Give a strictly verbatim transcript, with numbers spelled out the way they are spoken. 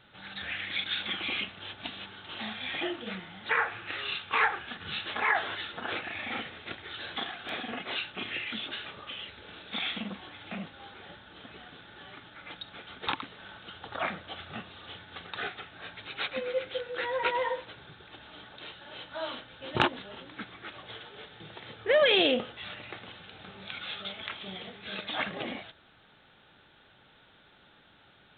Louie!